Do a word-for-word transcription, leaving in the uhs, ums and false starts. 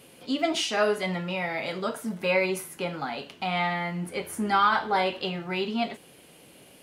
even shows in the mirror, it looks very skin-like, and it's not like a radiant